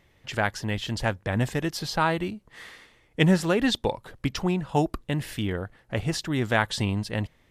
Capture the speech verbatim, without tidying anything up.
Vaccinations have benefited society? In his latest book, Between Hope and Fear, A History of Vaccines and